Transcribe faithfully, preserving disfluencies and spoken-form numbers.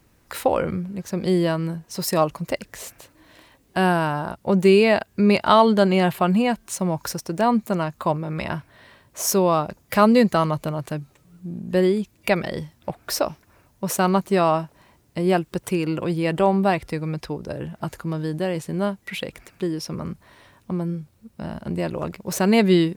form liksom, i en social kontext. Uh, och det, med all den erfarenhet som också studenterna kommer med, så kan det ju inte annat än att det berika mig också. Och sen att jag hjälper till och ger dem verktyg och metoder att komma vidare i sina projekt blir ju som en, om en, en dialog. Och sen är vi ju